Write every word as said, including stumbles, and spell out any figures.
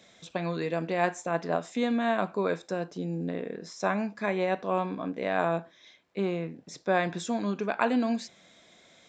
springer ud i det, om det er at starte dit eget firma og gå efter din øh, sangkarrieredrøm, om det er øh, spørge en person ud. Du vil aldrig nogensinde